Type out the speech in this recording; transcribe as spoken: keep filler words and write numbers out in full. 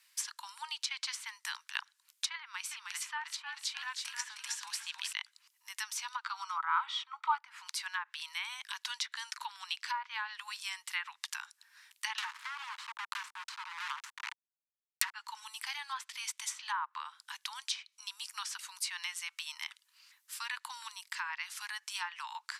să comunice ce se întâmplă. Cele mai simple sarcini, practic, sunt imposibile. Ne dăm seama că un oraș nu poate funcționa bine atunci când comunicarea lui e întreruptă. Dar la fel e și cu căsnicile noastre. Dacă comunicarea noastră este slabă, atunci nimic nu o să funcționeze bine. Fără comunicare, fără dialog,